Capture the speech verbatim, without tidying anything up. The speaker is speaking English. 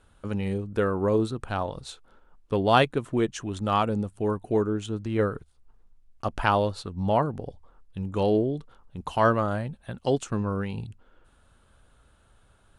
avenue there arose a palace, the like of which was not in the four quarters of the earth, a palace of marble, and gold, and carmine, and ultramarine.